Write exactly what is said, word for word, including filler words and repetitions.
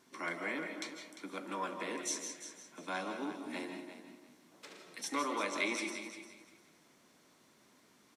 program. We've got nine beds available, and it's not always easy